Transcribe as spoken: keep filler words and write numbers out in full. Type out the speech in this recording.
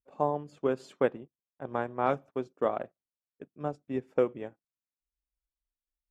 palms were sweaty, and my mouth was dry. It must be a phobia.